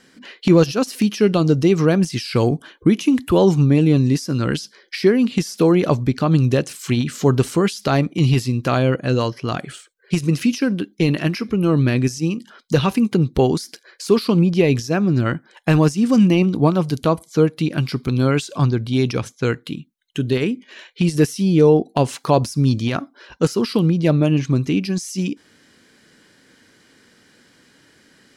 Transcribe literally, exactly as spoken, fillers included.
He was just featured on the Dave Ramsey Show, reaching twelve million listeners, sharing his story of becoming debt-free for the first time in his entire adult life. He's been featured in Entrepreneur Magazine, The Huffington Post, Social Media Examiner, and was even named one of the top thirty entrepreneurs under the age of thirty. Today, he's the C E O of Cobbs Media, a social media management agency.